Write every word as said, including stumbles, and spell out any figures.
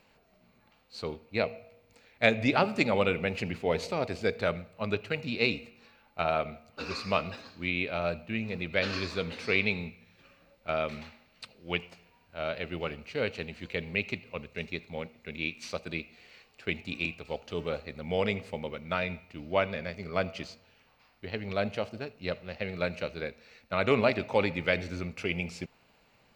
So, yeah. And the other thing I wanted to mention before I start is that um, on the twenty-eighth um, of this month, we are doing an evangelism training um, with uh, everyone in church. And if you can make it on the twentieth, twenty-eighth, Saturday, twenty-eighth of October in the morning from about nine to one, and I think lunch is, we're having lunch after that? Yep, we're having lunch after that. Now, I don't like to call it evangelism training.